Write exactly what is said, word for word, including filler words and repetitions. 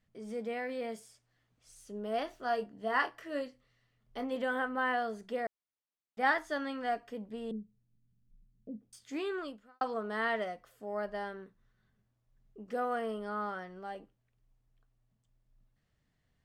Zadarius Smith, like that could, and they don't have Myles Garrett. That's something that could be extremely problematic for them going on. Like,